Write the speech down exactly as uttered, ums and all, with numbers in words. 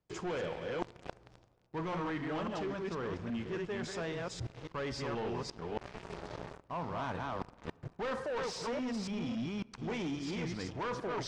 twelve. We're going to read one, two, and three. When you get there, say yes. Praise the Lord. All right. Wherefore sin ye, we, excuse me, wherefore